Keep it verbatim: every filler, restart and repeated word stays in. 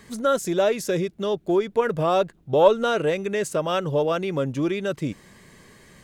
ગ્લવ્સના સિલાઈ સહિતનો કોઈ પણ ભાગ બોલના રેંગને સમાન હોવાની મંજૂરી નથી.